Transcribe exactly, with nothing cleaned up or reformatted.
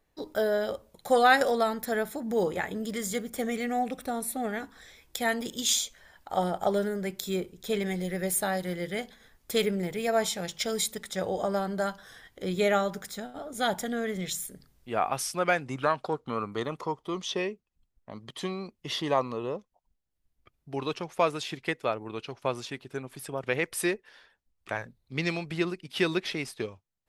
e, kolay olan tarafı bu. Yani İngilizce bir temelin olduktan sonra kendi iş alanındaki kelimeleri vesaireleri, terimleri yavaş yavaş çalıştıkça, o alanda e, yer aldıkça zaten öğrenirsin. Ya aslında ben dilden korkmuyorum. Benim korktuğum şey, yani bütün iş ilanları, burada çok fazla şirket var. Burada çok fazla şirketin ofisi var ve hepsi yani minimum bir yıllık iki yıllık şey istiyor.